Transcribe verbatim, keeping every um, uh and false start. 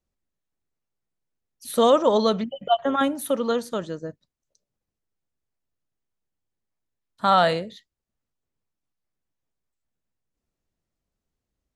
Sor, olabilir. Zaten aynı soruları soracağız hep. Hayır.